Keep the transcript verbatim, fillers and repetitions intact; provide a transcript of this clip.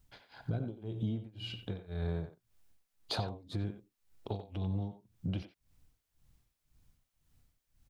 Ben de öyle iyi bir e, çalgıcı olduğumu